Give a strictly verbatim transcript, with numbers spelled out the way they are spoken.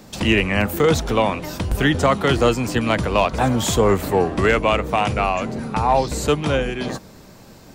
Eating, and at first glance, three tacos doesn't seem like a lot. I'm so full. We're about to find out how similar it is